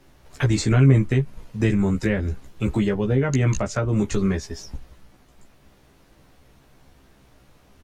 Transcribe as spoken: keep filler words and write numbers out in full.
Adicionalmente, del Montreal, en cuya bodega habían pasado muchos meses.